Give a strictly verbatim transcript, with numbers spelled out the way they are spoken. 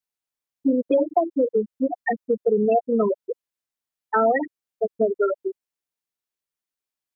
Intenta seducir a su primer novio, ahora sacerdote.